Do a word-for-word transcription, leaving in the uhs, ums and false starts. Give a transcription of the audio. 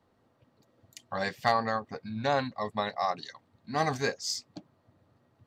I found out that none of my audio, none of this,